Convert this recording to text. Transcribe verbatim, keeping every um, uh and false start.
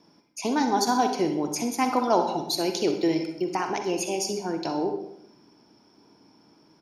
請問我想去屯門青山公路洪水橋段要搭乜嘢車先去到